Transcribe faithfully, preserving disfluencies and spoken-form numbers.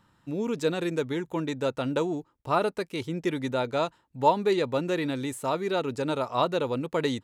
ಮೂರು ಜನರಿಂದ ಬೀಳ್ಕೊಂಡಿದ್ದ ತಂಡವು ಭಾರತಕ್ಕೆ ಹಿಂತಿರುಗಿದಾಗ ಬಾಂಬೆಯ ಬಂದರಿನಲ್ಲಿ ಸಾವಿರಾರು ಜನರ ಆದರವನ್ನು ಪಡೆಯಿತು.